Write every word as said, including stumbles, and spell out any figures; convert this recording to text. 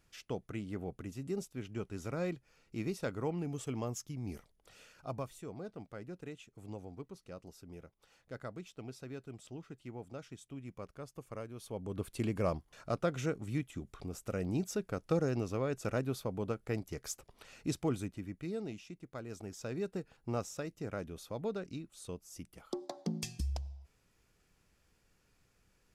что при его президентстве ждет Израиль и весь огромный мусульманский мир. Обо всем этом пойдет речь в новом выпуске «Атласа мира». Как обычно, мы советуем слушать его в нашей студии подкастов «Радио Свобода» в Телеграм, а также в YouTube на странице, которая называется «Радио Свобода. Контекст». Используйте ви пи эн и ищите полезные советы на сайте «Радио Свобода» и в соцсетях.